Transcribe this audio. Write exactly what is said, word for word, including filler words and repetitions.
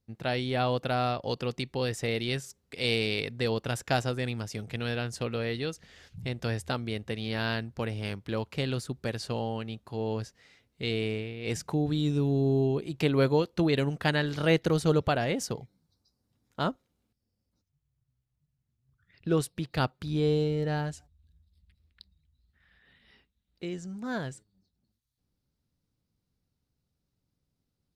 traía otra, otro tipo de series eh, de otras casas de animación que no eran solo ellos. Entonces también tenían, por ejemplo, que los Supersónicos, eh, Scooby-Doo, y que luego tuvieron un canal retro solo para eso. ¿Ah? Los Picapiedras. Es más,